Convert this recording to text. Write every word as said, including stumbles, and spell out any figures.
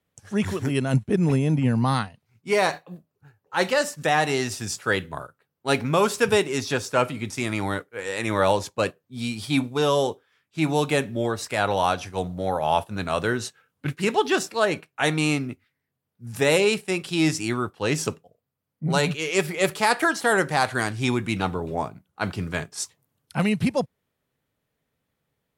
frequently and unbiddenly into your mind. Yeah, I guess that is his trademark. Like most of it is just stuff you could see anywhere anywhere else, but he, he will he will get more scatological more often than others. But people just like, I mean, they think he is irreplaceable. Like if if Cat Turd started Patreon, he would be number one. I'm convinced. I mean, people